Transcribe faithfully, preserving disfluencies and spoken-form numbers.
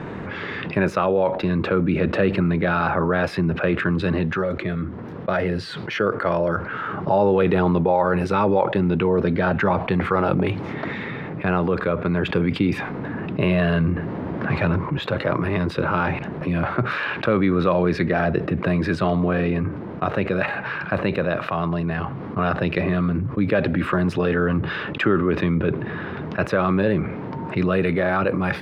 And as I walked in, Toby had taken the guy harassing the patrons and had drug him by his shirt collar all the way down the bar. And as I walked in the door, the guy dropped in front of me. And I look up, and there's Toby Keith. And I kind of stuck out my hand and said hi. You know, Toby was always a guy that did things his own way, and I think of that. I think of that fondly now when I think of him. And we got to be friends later and toured with him, but that's how I met him. He laid a guy out at my